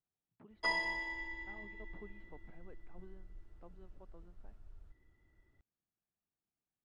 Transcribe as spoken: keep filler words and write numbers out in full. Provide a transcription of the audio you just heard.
police station now you know police for private thousand thousand four thousand five